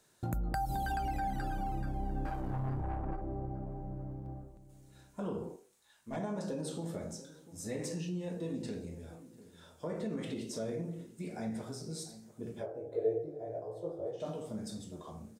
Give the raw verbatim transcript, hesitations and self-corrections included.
Hallo, mein Name ist Dennis Hofeins, Sales-Ingenieur der Vital GmbH. Heute möchte ich zeigen, wie einfach es ist, mit Perbnik-Geräten eine ausbaufreie Standortvernetzung zu bekommen.